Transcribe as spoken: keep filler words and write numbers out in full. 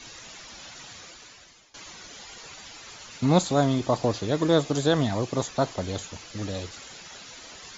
Мы с вами не похожи. Я гуляю с друзьями, а вы просто так по лесу гуляете.